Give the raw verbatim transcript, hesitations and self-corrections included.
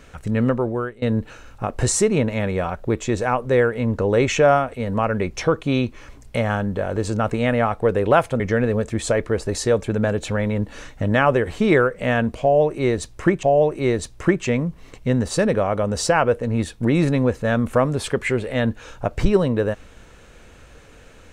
If you remember, we're in uh, Pisidian Antioch, which is out there in Galatia, in modern-day Turkey. And uh, this is not the Antioch where they left on their journey. They went through Cyprus, they sailed through the Mediterranean, and now they're here. And Paul is, pre Paul is preaching in the synagogue on the Sabbath, and he's reasoning with them from the scriptures and appealing to them.